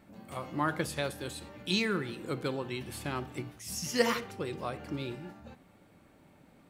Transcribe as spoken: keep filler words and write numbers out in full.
Uh, Marcus has this eerie ability to sound exactly like me.